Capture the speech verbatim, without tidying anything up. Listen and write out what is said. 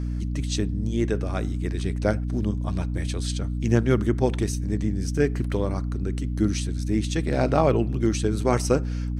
gittikçe niye de daha iyi gelecekler, bunu anlatmaya çalışacağım. İnanıyorum ki podcast dinlediğinizde kriptolar hakkındaki görüşleriniz değişecek. Eğer daha olumlu görüşleriniz varsa